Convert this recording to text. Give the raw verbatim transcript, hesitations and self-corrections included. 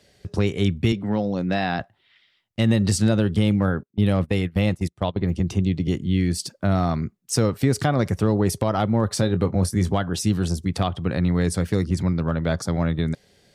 play a big role in that. And then just another game where, you know, if they advance, he's probably going to continue to get used. Um, so it feels kind of like a throwaway spot. I'm more excited about most of these wide receivers, as we talked about anyway. So I feel like he's one of the running backs I want to get in there.